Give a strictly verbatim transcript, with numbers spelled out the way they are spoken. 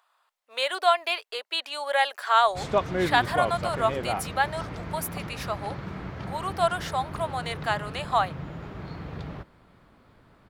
মেরুদণ্ডের এপিডিউরাল ঘাও সাধারণত রক্তে জীবাণুর উপস্থিতি সহ গুরুতর সংক্রমণের কারণে হয়।